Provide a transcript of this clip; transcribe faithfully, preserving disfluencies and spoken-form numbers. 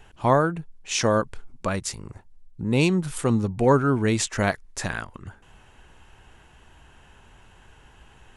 Hard, sharp, biting. Named from the border racetrack town.